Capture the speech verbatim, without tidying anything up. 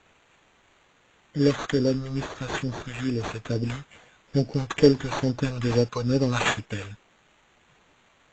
Lorsque l'administration civile est établie, on compte quelques centaines de Japonais dans l'archipel.